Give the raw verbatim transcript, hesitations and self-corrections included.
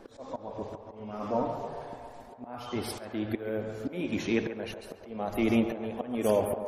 szakavatott a témában, másrészt pedig mégis érdemes ezt a témát érinteni, annyira